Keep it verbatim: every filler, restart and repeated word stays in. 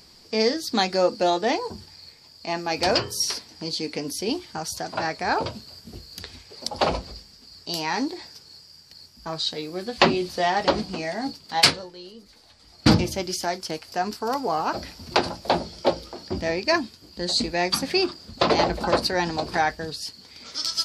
is my goat building and my goats, as you can see. I'll step back out and I'll show you where the feed's at in here. I have a lead in case I decide to take them for a walk. There you go. There's two bags of feed. And of course their animal crackers.